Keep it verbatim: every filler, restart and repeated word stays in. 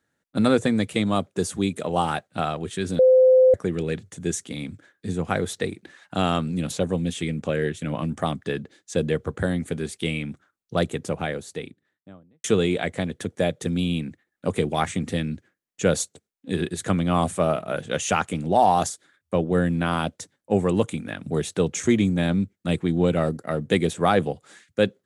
Another thing that came up this week a lot, uh, which isn't directly related to this game, is Ohio State. Um, you know, several Michigan players, you know, unprompted, said they're preparing for this game like it's Ohio State. Now, initially, I kind of took that to mean, okay, Washington just is coming off a, a, a shocking loss, but we're not overlooking them. We're still treating them like we would our, our biggest rival. But